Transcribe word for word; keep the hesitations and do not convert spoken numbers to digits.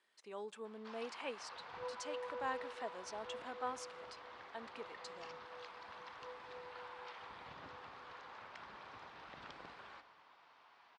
The old woman made haste to take the bag of feathers out of her basket and give it to them.